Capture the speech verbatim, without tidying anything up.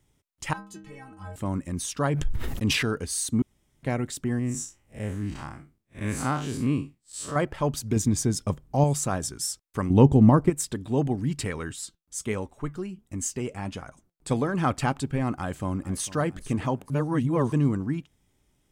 Tap to Pay on iPhone and Stripe ensure a smooth checkout experience every time. And not just me. Stripe helps businesses of all sizes, from local markets to global retailers, scale quickly and stay agile. To learn how Tap to Pay on iPhone and Stripe can help grow your revenue and reach,